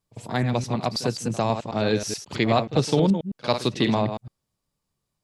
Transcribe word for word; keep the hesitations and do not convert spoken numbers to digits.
auf ein, was man absetzen darf als Privatperson, gerade so Thema